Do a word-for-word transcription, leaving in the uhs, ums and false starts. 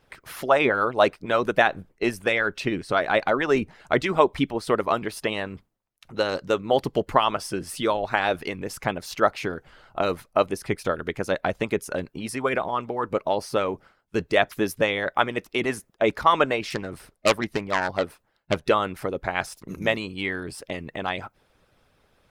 flair, like know that that is there too. So I, I really, I do hope people sort of understand the the multiple promises y'all have in this kind of structure of of this Kickstarter, because I, I think it's an easy way to onboard, but also the depth is there. I mean, it it is a combination of everything y'all have have done for the past many years, and and I